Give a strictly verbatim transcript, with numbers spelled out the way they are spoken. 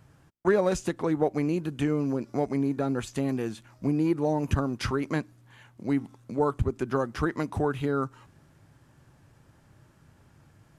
realistically, what we need to do and what we need to understand is we need long-term treatment. We've worked with the drug treatment court here.